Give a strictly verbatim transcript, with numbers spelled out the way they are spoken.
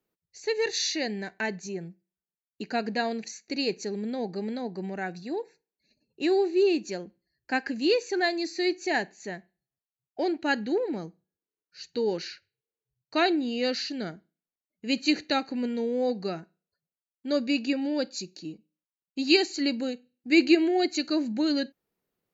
совершенно один. И когда он встретил много-много муравьев и увидел, как весело они суетятся, он подумал: что ж, конечно, ведь их так много. Но бегемотики, если бы бегемотиков было